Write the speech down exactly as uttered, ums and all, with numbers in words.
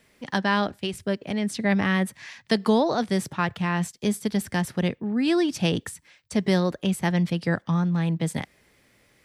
about Facebook and Instagram ads. The goal of this podcast is to discuss what it really takes to build a seven-figure online business.